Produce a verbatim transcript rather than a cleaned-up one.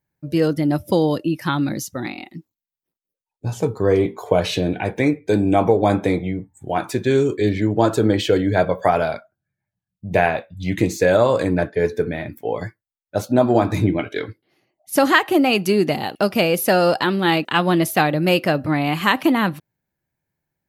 building a full e-commerce brand? That's a great question. I think the number one thing you want to do is you want to make sure you have a product that you can sell and that there's demand for. That's the number one thing you want to do. So how can they do that? Okay, so I'm like, I want to start a makeup brand. How can I